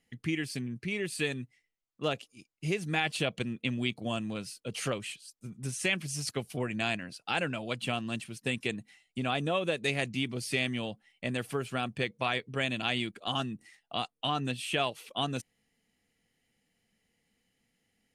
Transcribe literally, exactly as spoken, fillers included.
Peterson. And Peterson, look, his matchup in, in week one was atrocious. The, the San Francisco forty-niners, I don't know what John Lynch was thinking. You know, I know that they had Deebo Samuel and their first round pick by Brandon Ayuk on uh, on the shelf, on the